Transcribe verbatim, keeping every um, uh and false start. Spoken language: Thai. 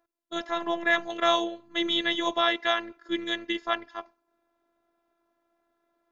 เออทางโรงแรมของเราไม่มีนโยบายการคืนเงินรีฟันครับ